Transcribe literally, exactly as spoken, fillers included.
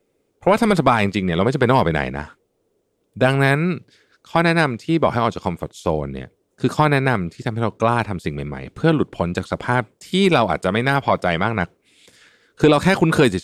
เพราะว่าถ้ามันสบายจริงๆเนี่ยเราไม่จำเป็นต้องออกไปไหนนะดังนั้นข้อแนะนำที่บอกให้ออกจากคอมฟอร์ตโซนเนี่ยคือข้อแนะนำที่ทำให้เรากล้าทำสิ่งใหม่ๆเพื่อหลุดพ้นจากสภาพที่เราอาจจะไม่น่าพอใจมากนักคือเราแค่คุ้นเคยเฉ